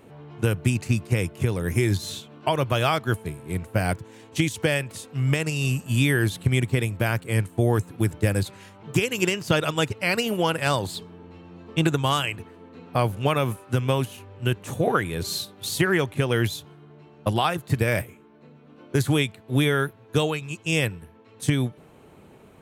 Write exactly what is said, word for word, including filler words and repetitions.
the B T K killer, his autobiography, in fact. She spent many years communicating back and forth with Dennis, gaining an insight unlike anyone else into the mind of one of the most notorious serial killers alive today. This week, we're going in to